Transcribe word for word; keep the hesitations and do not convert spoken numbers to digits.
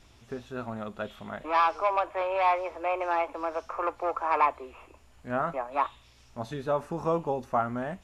Het is gewoon heel tijd voor mij. Ja, kom het hier eens meenemen, maar ik moet een koele boek halen. Ja? Ja, ja. Was u zelf vroeger ook oldfarmer?